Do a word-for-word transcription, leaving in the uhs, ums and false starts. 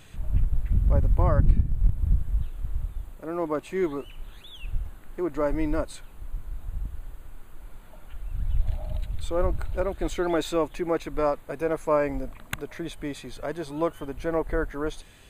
by the bark. I don't know about you, but it would drive me nuts. So I don't I don't concern myself too much about identifying the, the tree species. I just look for the general characteristics